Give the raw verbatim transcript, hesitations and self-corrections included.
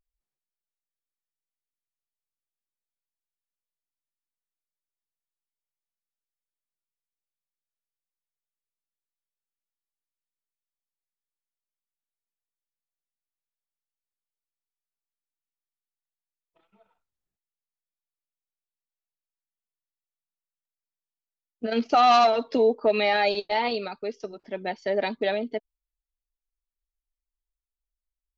Non so tu come hai lei, ma questo potrebbe essere tranquillamente